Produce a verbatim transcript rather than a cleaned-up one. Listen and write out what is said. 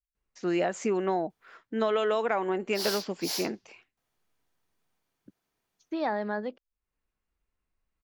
estudiar si uno no lo logra o no entiende lo suficiente. Sí, además de